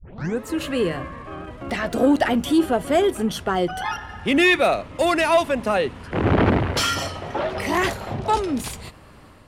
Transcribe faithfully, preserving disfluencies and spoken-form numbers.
Nur zu schwer. Da droht ein tiefer Felsenspalt. Hinüber, ohne Aufenthalt. Krach, Bums!